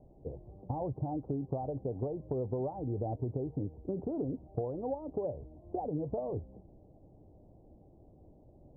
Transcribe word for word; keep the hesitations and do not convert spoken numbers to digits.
Our concrete products are great for a variety of applications, including pouring a walkway, setting a post,